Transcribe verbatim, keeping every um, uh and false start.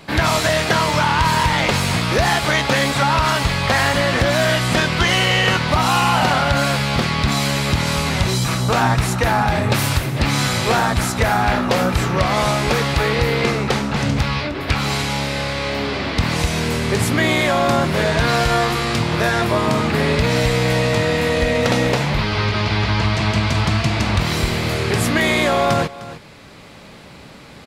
No, there's no right, everything's wrong, and it hurts to be apart. Black sky, black sky, what's wrong with me? It's me or them, them or me. It's me or